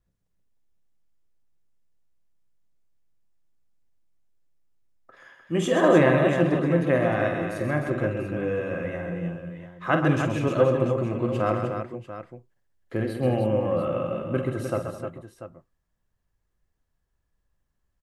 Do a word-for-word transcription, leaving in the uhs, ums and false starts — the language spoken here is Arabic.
مش قوي يعني. اخر دوكيومنتري سمعته كان في يعني حد مش مشهور قوي، انت ممكن ما تكونش عارفه. كان اسمه آه، بركة السبع.